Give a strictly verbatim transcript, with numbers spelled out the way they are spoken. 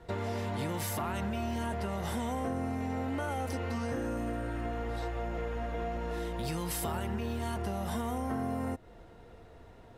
You'll find me at the home of the blues. You'll find me at the home